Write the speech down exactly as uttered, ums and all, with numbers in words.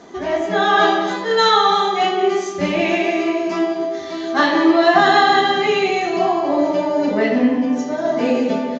There's not long in despair, unworthy, oh, winds bloody.